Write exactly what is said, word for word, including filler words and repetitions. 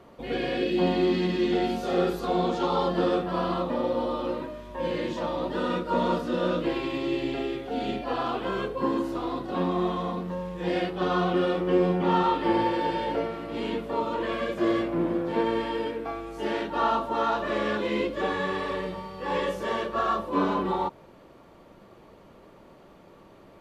Ce sont gens de parole et gens de causerie qui parlent pour s'entendre et parlent pour parler. Il faut les écouter, c'est parfois vérité et c'est parfois mensonge.